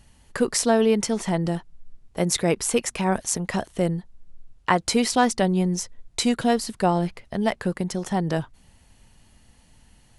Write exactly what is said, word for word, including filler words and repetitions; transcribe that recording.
Cook slowly until tender, then scrape six carrots and cut thin. Add two sliced onions, two cloves of garlic and let cook until tender.